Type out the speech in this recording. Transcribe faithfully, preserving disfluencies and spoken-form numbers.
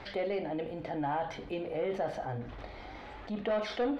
Stelle in einem Internat im Elsass an. Gib dort Stunden